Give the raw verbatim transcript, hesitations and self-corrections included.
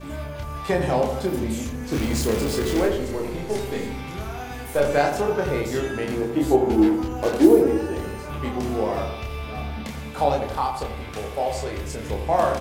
can help to lead to these sorts of situations where people think that that sort of behavior, meaning that people who are doing these things, people who are calling the cops on people falsely in Central Park,